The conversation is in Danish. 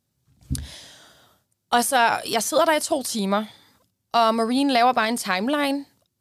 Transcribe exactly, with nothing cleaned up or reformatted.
Og så, jeg sidder der i to timer, og Maureen laver bare en timeline,